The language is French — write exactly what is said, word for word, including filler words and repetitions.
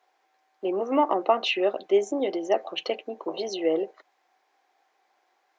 Les mouvements en peinture désignent des approches techniques ou visuelles